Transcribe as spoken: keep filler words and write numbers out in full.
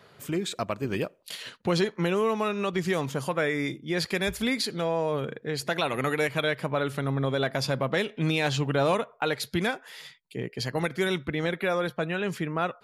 Netflix a partir de ya. Pues sí, menudo notición, C J. Y, y es que Netflix no está claro que no quiere dejar escapar el fenómeno de La Casa de Papel, ni a su creador, Alex Pina, que, que se ha convertido en el primer creador español en firmar